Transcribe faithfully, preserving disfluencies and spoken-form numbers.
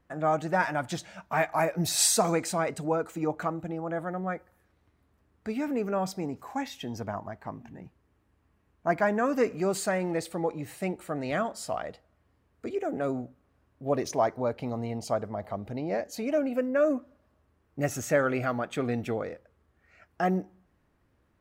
and I'll do that. And I've just, I, I am so excited to work for your company and whatever. And I'm like, but you haven't even asked me any questions about my company. Like, I know that you're saying this from what you think from the outside, but you don't know what it's like working on the inside of my company yet. So you don't even know necessarily how much you'll enjoy it. And